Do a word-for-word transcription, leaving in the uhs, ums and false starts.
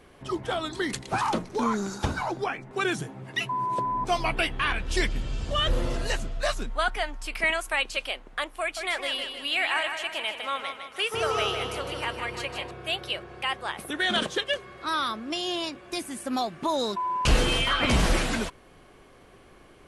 You telling me? What? No, wait, what is it? Talking about they out of chicken. What? Listen, listen. Welcome to Colonel's Fried Chicken. Unfortunately, we are out of chicken at the moment. Please go away until we have more chicken. Thank you. God bless. They ran out of chicken? Oh man, this is some old bull.